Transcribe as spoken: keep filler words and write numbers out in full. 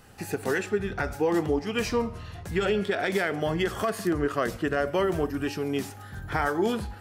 سفارش بدید از بار موجودشون، یا اینکه اگر ماهی خاصی رو میخواید که در بار موجودشون نیست هر روز